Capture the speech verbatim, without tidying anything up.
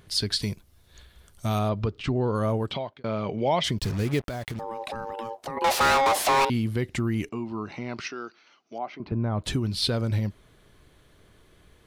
sixteen. Uh, but you're, uh, we're talking uh, Washington. They get back in the road. Victory over Hampshire. Washington now two and seven. Ham-